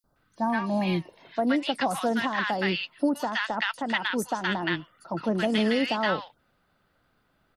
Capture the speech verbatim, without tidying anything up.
เจ้าแม่นวันนี้ก็ขอเชิญทานไปฮู้จักกับคณะผู้สร้างหนังของเพิ่นได้เลยเจ้า